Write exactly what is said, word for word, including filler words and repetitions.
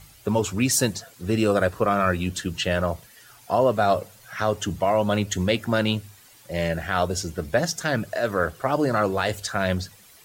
the most recent video that I put on our YouTube channel, all about how to borrow money to make money and how this is the best time ever, probably in our lifetimes,